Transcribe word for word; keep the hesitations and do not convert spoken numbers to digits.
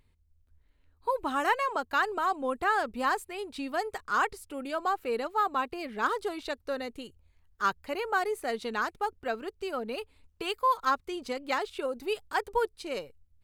હું ભાડાના મકાનમાં મોટા અભ્યાસને જીવંત આર્ટ સ્ટુડિયોમાં ફેરવવા માટે રાહ જોઈ શકતો નથી. આખરે મારી સર્જનાત્મક પ્રવૃત્તિઓને ટેકો આપતી જગ્યા શોધવી અદ્ભુત છે.